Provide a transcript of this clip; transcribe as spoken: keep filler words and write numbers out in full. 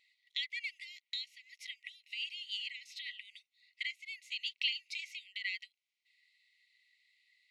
అదనంగా ఆ సంవత్సరంలో వేరే ఏ రాష్ట్రాల్లోనూ రెసిడెన్సీని క్లెయిమ్ చేసి ఉండరాదు.